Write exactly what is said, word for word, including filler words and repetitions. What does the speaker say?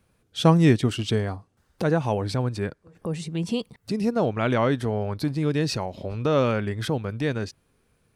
商业就是这样。大家好，我是向文杰，我是许明清。今天呢，我们来聊一种最近有点小红的零售门店的